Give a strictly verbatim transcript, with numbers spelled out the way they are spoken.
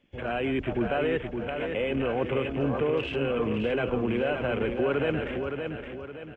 Hay dificultades en otros puntos de la comunidad. Recuerden, recuerden, recuerden.